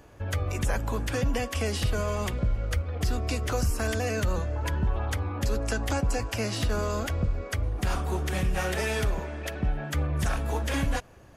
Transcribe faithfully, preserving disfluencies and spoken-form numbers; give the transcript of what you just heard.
Nitakupenda kesho, tukikosa leo tutapata kesho. Nakupenda leo, nakupenda